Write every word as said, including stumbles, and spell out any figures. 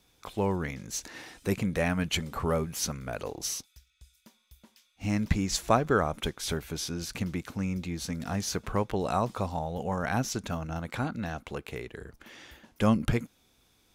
chlorines. They can damage and corrode some metals. Handpiece fiber optic surfaces can be cleaned using isopropyl alcohol or acetone on a cotton applicator. Don't pick